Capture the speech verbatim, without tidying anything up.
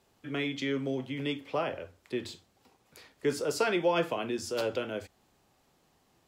made you a more unique player? Did because uh, certainly what I find is uh, I don't know if